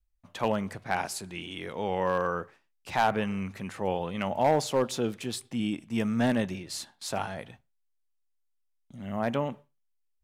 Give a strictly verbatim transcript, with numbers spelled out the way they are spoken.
towing capacity or cabin control, you know, all sorts of just the, the amenities side. You know, I don't